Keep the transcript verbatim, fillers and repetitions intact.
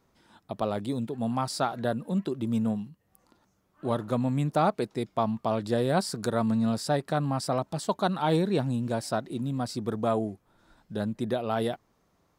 apalagi untuk memasak dan untuk diminum. Warga meminta P T Pampal Jaya segera menyelesaikan masalah pasokan air yang hingga saat ini masih berbau dan tidak layak.